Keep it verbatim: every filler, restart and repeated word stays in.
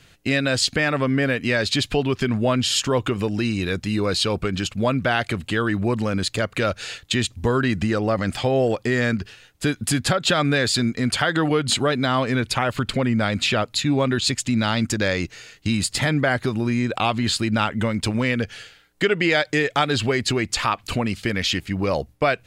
in a span of a minute, yeah, has just pulled within one stroke of the lead at the U S Open. Just one back of Gary Woodland as Koepka just birdied the eleventh hole. And to, to touch on this, in, in Tiger Woods right now in a tie for twenty-ninth, shot two under sixty-nine today. He's ten back of the lead, obviously not going to win. Going to be at, on his way to a top twenty finish, if you will. But